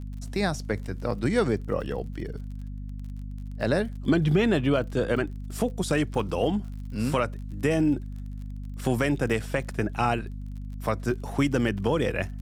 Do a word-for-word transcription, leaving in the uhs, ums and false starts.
det aspektet, ja, då gör vi ett bra jobb ju. Eller? Men du menar du att äh, men, fokus är ju på dem mm. för att den förväntade effekten är för att skydda medborgare?